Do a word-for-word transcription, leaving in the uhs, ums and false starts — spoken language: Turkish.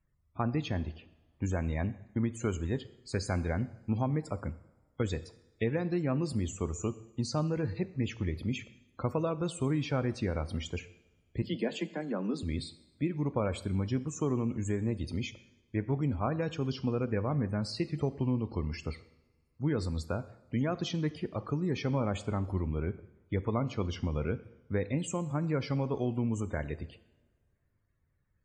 Hande Çendik. Düzenleyen Ümit Sözbilir, seslendiren Muhammed Akın. Özet: Evrende yalnız mıyız sorusu insanları hep meşgul etmiş, kafalarda soru işareti yaratmıştır. Peki gerçekten yalnız mıyız? Bir grup araştırmacı bu sorunun üzerine gitmiş ve bugün hala çalışmalara devam eden SETI topluluğunu kurmuştur. Bu yazımızda dünya dışındaki akıllı yaşamı araştıran kurumları, yapılan çalışmaları ve en son hangi aşamada olduğumuzu derledik.